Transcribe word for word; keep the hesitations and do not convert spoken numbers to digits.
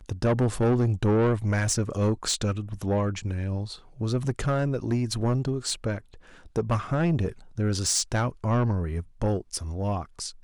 The double folding door of massive oak studded with large nails was of the kind that leads one to expect that behind it there is a stout armory of bolts and locks.